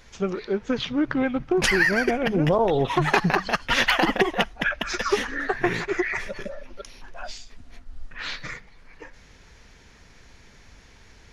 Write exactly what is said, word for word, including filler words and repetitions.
It's a schmuck in the pussy, man. No.